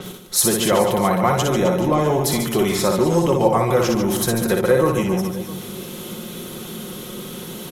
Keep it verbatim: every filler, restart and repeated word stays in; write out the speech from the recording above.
Svedčia o tom aj manželia Dulajovci, ktorí sa dlhodobo angažujú v Centre pre rodinu.